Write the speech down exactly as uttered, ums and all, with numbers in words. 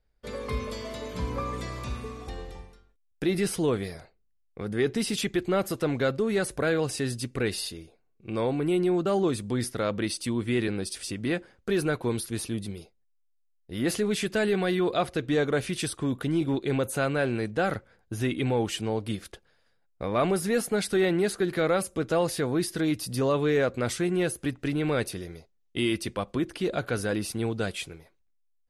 Предисловие. В две тысячи пятнадцатом году я справился с депрессией, но мне не удалось быстро обрести уверенность в себе при знакомстве с людьми. Если вы читали мою автобиографическую книгу «Эмоциональный дар» The Emotional Gift, вам известно, что я несколько раз пытался выстроить деловые отношения с предпринимателями, и эти попытки оказались неудачными.